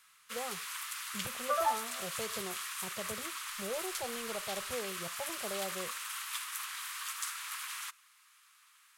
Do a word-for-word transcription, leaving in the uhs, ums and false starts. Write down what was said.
இதா இதுக்குள்ளே தான் ஒப்பேற்றணும், மற்றபடி மோரு தண்ணிங்கிற பருப்பு எப்பவும் கிடையாது.